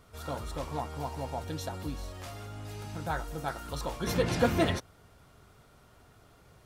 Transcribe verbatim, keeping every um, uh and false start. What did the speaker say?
Let's go, let's go. Come on, come on, come on, come on. Finish that, please. Put it back up, put it back up. Let's go. Good finish, good finish.